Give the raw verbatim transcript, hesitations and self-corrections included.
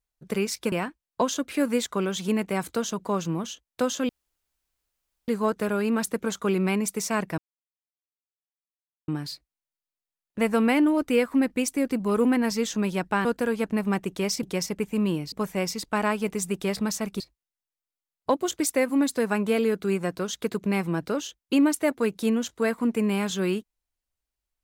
τρία και όσο πιο δύσκολος γίνεται αυτός ο κόσμος, τόσο λιγότερο είμαστε προσκολλημένοι στη σάρκα μας. Δεδομένου ότι έχουμε πίστη ότι μπορούμε να ζήσουμε για περισσότερο για πνευματικές οικίες επιθυμίες, υποθέσεις παρά για τις δικές μας σαρκίες. Όπως πιστεύουμε στο Ευαγγέλιο του Ύδατος και του Πνεύματος, είμαστε από εκείνους που έχουν τη νέα ζωή